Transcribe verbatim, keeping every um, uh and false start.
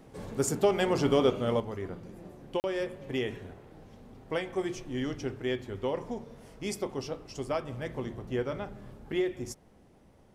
da se to ne može dodatno elaborirati. To je prijetnja. Plenković je jučer prijetio D O R H-u, isto kao što zadnjih nekoliko tjedana prijeti